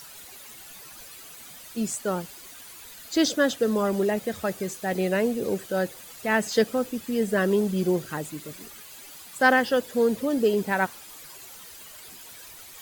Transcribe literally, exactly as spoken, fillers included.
ایستاد. چشمش به مارمولک خاکستری رنگی افتاد که از شکافی توی زمین بیرون خزیده بود. سرش را تون تون به این طرف